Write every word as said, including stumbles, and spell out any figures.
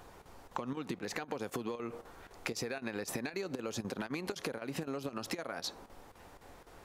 con múltiples campos de fútbol que serán el escenario de los entrenamientos que realicen los donostiarras.